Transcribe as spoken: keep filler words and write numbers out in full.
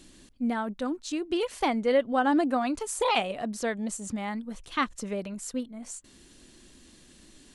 "Now don't you be offended at what I'm a-going to say," observed Missus Mann with captivating sweetness.